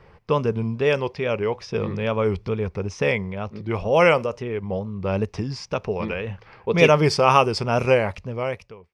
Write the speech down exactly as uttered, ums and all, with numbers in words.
Det, det noterade jag också mm. när jag var ute och letade säng, att mm. du har ända till måndag eller tisdag på mm. dig. Och medan vissa hade sån här räkneverk då.